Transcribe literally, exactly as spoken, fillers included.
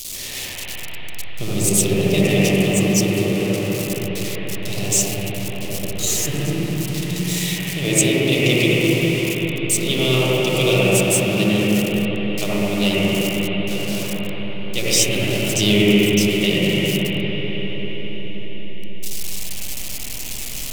水連れて出てきたぞ、ちょっと別に結局今のところはそんなに我慢もないよくしながら自由に決めて